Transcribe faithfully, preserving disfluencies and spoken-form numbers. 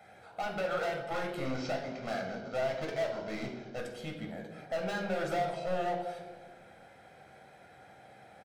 I'm better at breaking the second commandment than I could ever be at keeping it. And then there's that whole